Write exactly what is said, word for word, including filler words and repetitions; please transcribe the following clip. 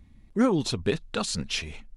Rolls a bit, doesn't she?